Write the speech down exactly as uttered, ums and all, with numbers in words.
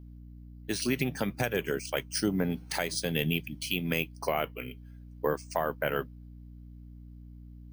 His leading competitors like Truman, Tyson, and even teammate Gladwin were far better.